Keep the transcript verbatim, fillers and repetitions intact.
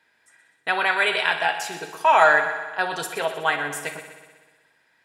Now when I'm ready to add that to the card, I will just peel up the liner and stick them.